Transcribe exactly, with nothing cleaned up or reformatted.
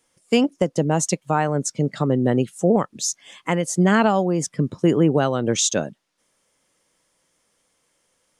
think that domestic violence can come in many forms, and it's not always completely well understood.